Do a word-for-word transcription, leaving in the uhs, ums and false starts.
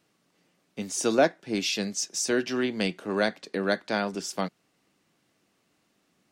In select patients, surgery may correct erectile dysfunction.